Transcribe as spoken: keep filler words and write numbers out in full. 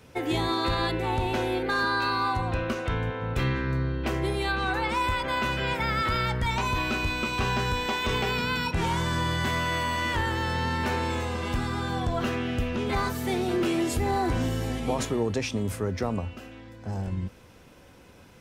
Whilst we were auditioning for a drummer, um,